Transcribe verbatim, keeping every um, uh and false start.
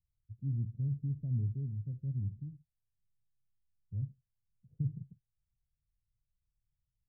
Si vous confiez sa moto et vous faites faire le tour, ouais.